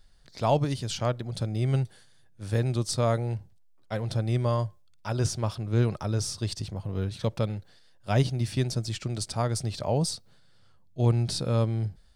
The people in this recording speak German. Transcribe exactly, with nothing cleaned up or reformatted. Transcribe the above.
glaube ich, es schadet dem Unternehmen, wenn sozusagen ein Unternehmer alles machen will und alles richtig machen will. Ich glaube, dann reichen die vierundzwanzig Stunden des Tages nicht aus und ähm,